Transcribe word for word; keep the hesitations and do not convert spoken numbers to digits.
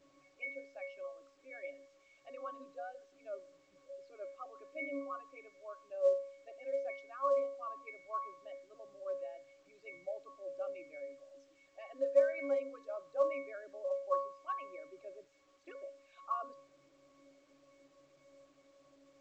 intersectional experience. Anyone who does, you know, sort of public opinion quantitative work knows that intersectionality in quantitative work has meant little more than using multiple dummy variables. And the very language of dummy variable, of course, is funny here because it's stupid. Um,